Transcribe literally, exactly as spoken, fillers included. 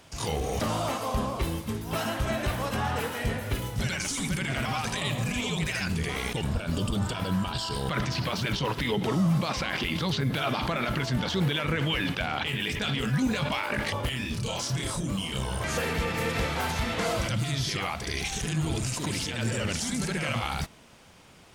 Versión pregrabada en Río Grande. Comprando tu entrada en mayo, participas del sorteo por un pasaje y dos entradas para la presentación de La Revuelta en el estadio Luna Park el dos de junio. También llévate el nuevo disco original de la versión pregrabada.